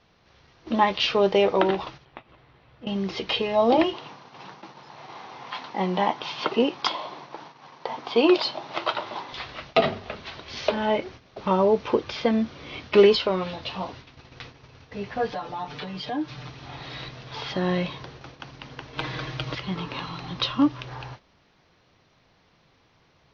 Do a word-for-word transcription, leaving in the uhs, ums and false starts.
make sure they're all in securely. And that's it. That's it. So I will put some glitter on the top because I love glitter. So it's going to go on the top.